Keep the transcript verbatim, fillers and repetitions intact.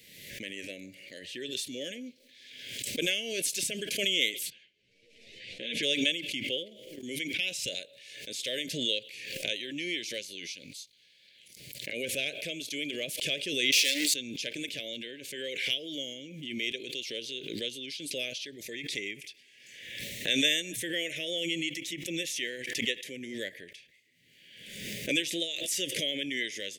Many of them are here this morning. But now it's December twenty-eighth. And if you're like many people, you're moving past that and starting to look at your New Year's resolutions. And with that comes doing the rough calculations and checking the calendar to figure out how long you made it with those res- resolutions last year before you caved. And then figuring out how long you need to keep them this year to get to a new record. And there's lots of common New Year's resolutions.